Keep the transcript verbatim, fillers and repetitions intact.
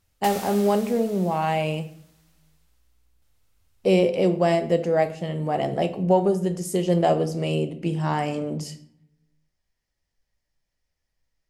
I'm, I'm wondering why it, it went the direction it went in. Like, what was the decision that was made behind